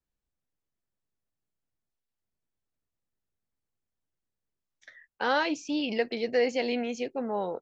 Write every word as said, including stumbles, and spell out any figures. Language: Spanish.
Ay, sí, lo que yo te decía al inicio, como